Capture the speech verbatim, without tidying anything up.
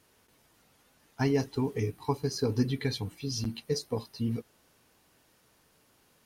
Hayato est professeur d'éducation physique et sportive.